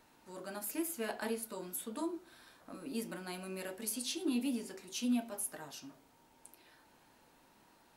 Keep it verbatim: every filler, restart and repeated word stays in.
Органов следствия арестован судом, избрана ему мера пресечения в виде заключения под стражу.